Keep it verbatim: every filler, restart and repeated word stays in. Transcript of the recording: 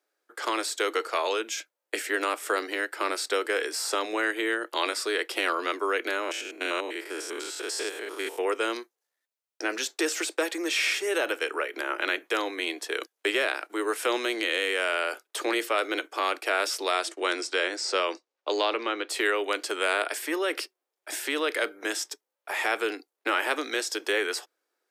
Conestoga College. If you're not from here, Conestoga is somewhere here. Honestly, I can't remember right now. I should know because it was specifically for them. And I'm just disrespecting the shit out of it right now, and I don't mean to. But yeah, we were filming a uh, twenty-five minute podcast last Wednesday, so a lot of my material went to that. I feel like I feel like I've missed. I haven't. No, I haven't missed a day this